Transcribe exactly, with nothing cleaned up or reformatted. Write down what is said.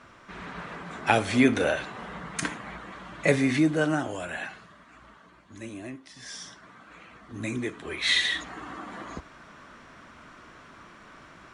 A vida é vivida na hora, nem antes, nem depois.